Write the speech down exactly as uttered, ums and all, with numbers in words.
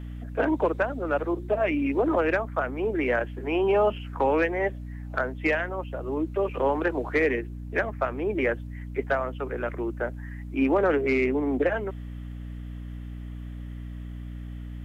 están cortando la ruta y bueno, eran familias, niños, jóvenes, ancianos, adultos, hombres, mujeres, eran familias que estaban sobre la ruta y bueno, eh, un gran